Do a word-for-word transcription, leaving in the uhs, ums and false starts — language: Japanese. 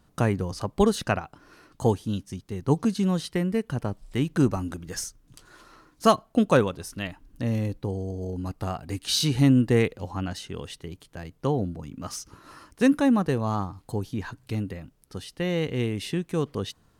北海道札幌市からコーヒーについて独自の視点で語っていく番組です。さあ今回はですね、えーと、また歴史編でお話をしていきたいと思います。前回まではコーヒー発見伝、そして、えー、宗教として